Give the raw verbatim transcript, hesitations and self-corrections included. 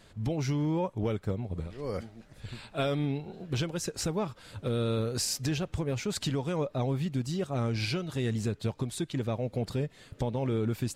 Bonjour, welcome Robert. Ouais. Euh, j'aimerais savoir euh, déjà première chose qu'il aurait envie de dire à un jeune réalisateur comme ceux qu'il va rencontrer pendant le, le festival.